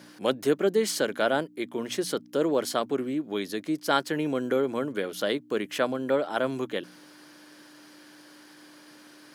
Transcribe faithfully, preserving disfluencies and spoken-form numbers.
मध्य प्रदेश सरकारान एकुणशे सत्तर वर्सापूर्वी वैजकी चांचणी मंडळ म्हूण वेवसायीक परीक्षा मंडळ आरंभ केलें.